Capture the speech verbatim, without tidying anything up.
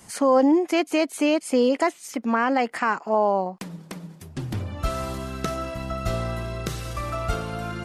ศูนย์ เจ็ด เจ็ด สี่ สี่ก็สิบมาเลยค่ะอ